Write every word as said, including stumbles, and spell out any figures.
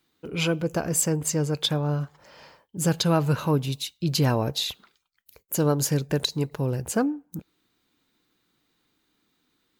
żeby ta esencja zaczęła, zaczęła wychodzić i działać. Co Wam serdecznie polecam.